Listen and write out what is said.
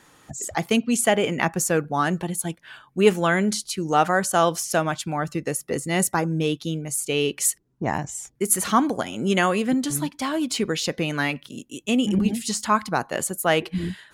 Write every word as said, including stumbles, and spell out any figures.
I think we said it in episode one, but it's like we have learned to love ourselves so much more through this business by making mistakes. Yes. It's just humbling, you know, even just mm-hmm. like Dalyutuber shipping, like any, mm-hmm. we've just talked about this. It's like, mm-hmm.